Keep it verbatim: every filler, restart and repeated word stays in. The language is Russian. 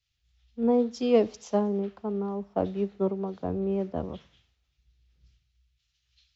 найди официальный канал хабиб нурмагомедов